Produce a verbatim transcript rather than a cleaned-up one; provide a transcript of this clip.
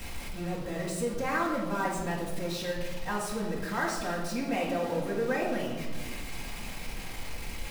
You had better sit down, advised Mother Fisher, else when the car starts you may go over the railing.